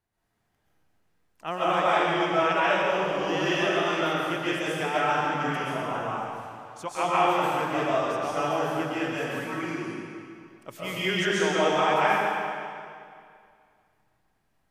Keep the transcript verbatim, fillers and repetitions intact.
I don't know about you, but I don't live on forgiveness that God can bring into my life. So I want to forgive others. I want to forgive them freely. A few, a few years ago, my wife